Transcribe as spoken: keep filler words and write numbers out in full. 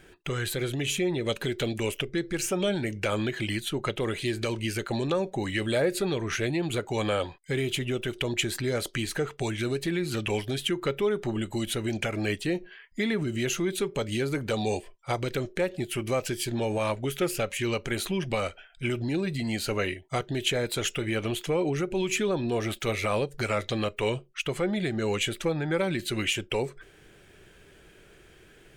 То есть размещение в открытом доступе персональных данных лиц, у которых есть долги за коммуналку, является нарушением закона. Речь идет и в том числе о списках пользователей с задолженностью, которые публикуются в интернете или вывешиваются в подъездах домов. Об этом в пятницу двадцать седьмого августа сообщила пресс-служба Людмилы Денисовой. Отмечается, что ведомство уже получило множество жалоб граждан на то, что фамилия, имя, отчество, номера лицевых счетов